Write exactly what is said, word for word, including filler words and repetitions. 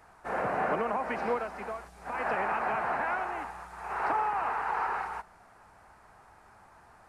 Und nun hoffe ich nur, dass die Deutschen weiterhin angreifen.